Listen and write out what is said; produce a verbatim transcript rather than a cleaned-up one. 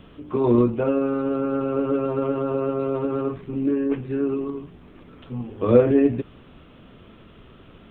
को दाफन जो पर